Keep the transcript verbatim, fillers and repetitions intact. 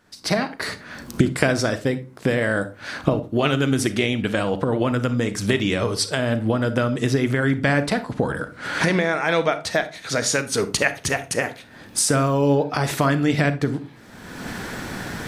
tech, because I think they're, oh, one of them is a game developer, one of them makes videos, and one of them is a very bad tech reporter. Hey, man, I know about tech because I said so. Tech, tech, tech. So I finally had to